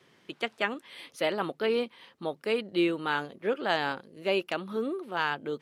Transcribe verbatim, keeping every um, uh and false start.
thì chắc chắn sẽ là một cái một cái điều mà rất là gây cảm hứng và được